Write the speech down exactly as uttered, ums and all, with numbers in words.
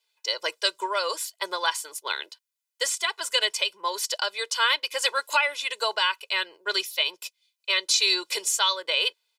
like the growth and the lessons learned. This step is going to take most of your time because it requires you to go back and really think and to consolidate